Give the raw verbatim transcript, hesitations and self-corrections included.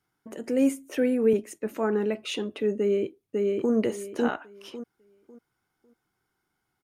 at least three weeks before an election to the, the Bundestag.